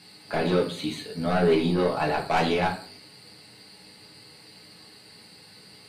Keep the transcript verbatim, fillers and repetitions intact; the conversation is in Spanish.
Cariopsis no adherido a la pálea.